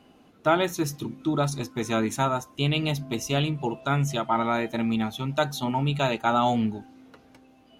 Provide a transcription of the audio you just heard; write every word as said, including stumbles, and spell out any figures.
Tales estructuras especializadas tienen especial importancia para la determinación taxonómica de cada hongo.